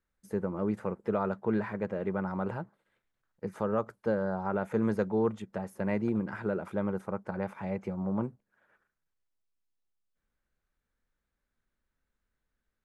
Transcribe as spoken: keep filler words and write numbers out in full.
ستيتم قوي، اتفرجت له على كل حاجة تقريبا عملها. اتفرجت آه، على فيلم ذا جورج بتاع السنة دي، من أحلى الأفلام اللي اتفرجت عليها في حياتي عموما.